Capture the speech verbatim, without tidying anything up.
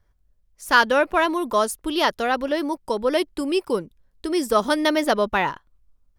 ছাদৰ পৰা মোৰ গছপুলি আঁতৰাবলৈ মোক ক'বলৈ তুমি কোন? তুমি জহন্নামে যাব পাৰা।